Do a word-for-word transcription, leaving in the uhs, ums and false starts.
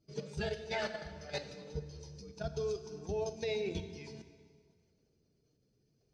Zanha, cuidado do homem.